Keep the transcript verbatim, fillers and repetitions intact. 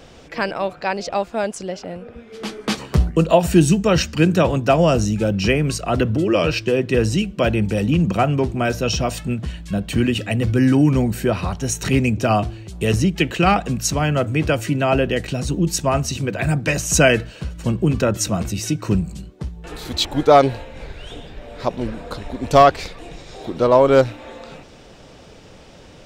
kann auch gar nicht aufhören zu lächeln. Und auch für Supersprinter und Dauersieger James Adebola stellt der Sieg bei den Berlin-Brandenburg-Meisterschaften natürlich eine Belohnung für hartes Training dar. Er siegte klar im zweihundert Meter Finale der Klasse U zwanzig mit einer Bestzeit von unter zwanzig Sekunden. Fühlt sich gut an, hab einen guten Tag, gute Laune.